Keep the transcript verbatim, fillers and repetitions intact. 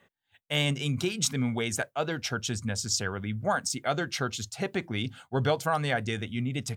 and engage them in ways that other churches necessarily weren't. See, other churches typically were built around the idea that you needed to